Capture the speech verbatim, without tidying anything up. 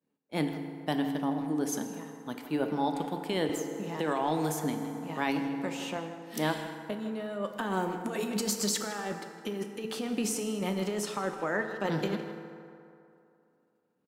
and benefit all who listen. Yeah. Like if you have multiple kids, yeah. they're all listening, yeah, right? For sure. Yeah. And you know, um, what you just described, is it can be seen, and it is hard work, but mm-hmm. it